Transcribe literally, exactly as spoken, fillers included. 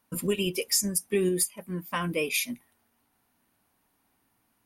of Willie Dixon's Blues Heaven Foundation.